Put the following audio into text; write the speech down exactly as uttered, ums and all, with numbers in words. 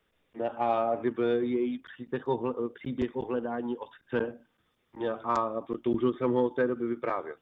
a vybil její příběh o, příběh o hledání otce a toužil jsem ho od té doby vyprávět.